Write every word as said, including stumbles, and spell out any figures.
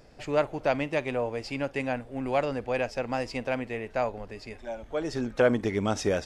Ayudar justamente a que los vecinos tengan un lugar donde poder hacer más de cien trámites del Estado, como te decía. Claro. ¿Cuál es el trámite que más se hace?